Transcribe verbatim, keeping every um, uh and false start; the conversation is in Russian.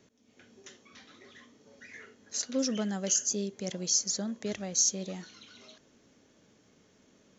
служба новостей первый сезон первая серия